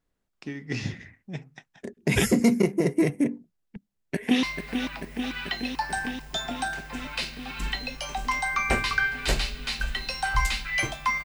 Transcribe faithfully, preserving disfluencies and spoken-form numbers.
¿Qué, qué?